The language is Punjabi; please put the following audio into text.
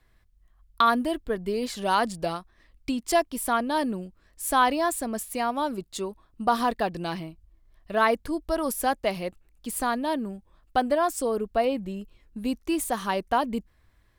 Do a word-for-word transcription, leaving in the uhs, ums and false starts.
ਆਂਧਰਾ ਪ੍ਰਦੇਸ਼ ਰਾਜ ਦਾ ਟੀਚਾ ਕਿਸਾਨਾਂ ਨੂੰ ਸਾਰੀਆਂ ਸਮੱਸਿਆਵਾਂ ਵਿੱਚੋਂ ਬਾਹਰ ਕੱਢਣਾ ਹੈ, ਰਾਏਥੂ ਭਰੋਸਾ ਤਹਿਤ ਕਿਸਾਨਾਂ ਨੂੰ ਪੰਦਰਾਂ ਸੌ ਰੁਪਏ, ਦੀ ਵਿੱਤੀ ਸਹਾਇਤਾ ਦਿੱਤੀ